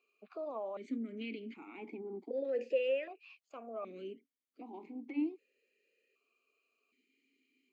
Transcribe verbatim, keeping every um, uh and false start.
Cứ ngồi xong rồi nghe điện thoại thì mình cũng hơi chán, xong rồi câu hỏi thăng tiến.